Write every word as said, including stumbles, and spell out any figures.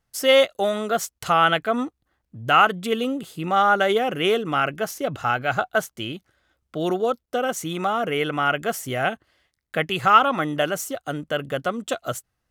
त्से-ओङ्गस्थानकं दार्जिलिङ्ग्-हिमालयरेल्मार्गस्य भागः अस्ति, पूर्वोत्तरसीमारेल्मार्गस्य कटिहारमण्डलस्य अन्तर्गतं च अस्ति।